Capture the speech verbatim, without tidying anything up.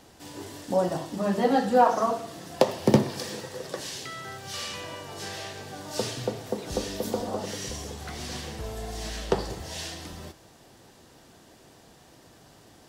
બોલો વળધે જ જો આપણો